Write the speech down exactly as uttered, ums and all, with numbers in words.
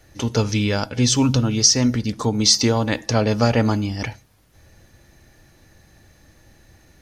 Tuttavia, risultano gli esempi di commistione tra le varie maniere.